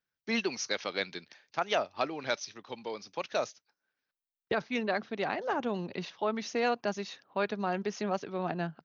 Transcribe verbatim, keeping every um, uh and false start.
Bildungsreferentin. Tanja, hallo und herzlich willkommen bei uns im Podcast. Ja, vielen Dank für die Einladung. Ich freue mich sehr, dass ich heute mal ein bisschen was über meine